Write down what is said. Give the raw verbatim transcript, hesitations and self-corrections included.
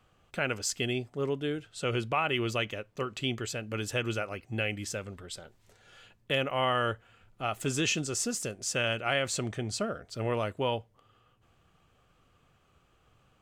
kind of a skinny little dude. So his body was like at thirteen percent, but his head was at like ninety-seven percent. And our uh, physician's assistant said, I have some concerns. And we're like, well,